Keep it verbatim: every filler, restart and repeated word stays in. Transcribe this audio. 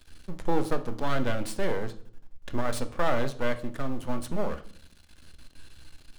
He pulls up the blind downstairs. To my surprise, back he comes once more.